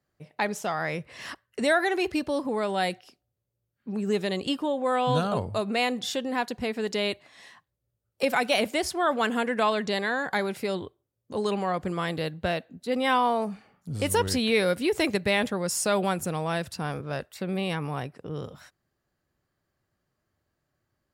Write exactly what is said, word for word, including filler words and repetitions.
I'm sorry. There are going to be people who are like, we live in an equal world. No. A, a man shouldn't have to pay for the date. If I get, if this were a one hundred dollars dinner, I would feel a little more open-minded. But Danielle, this it's up weird. to you. If you think the banter was so once in a lifetime, but to me, I'm like, ugh.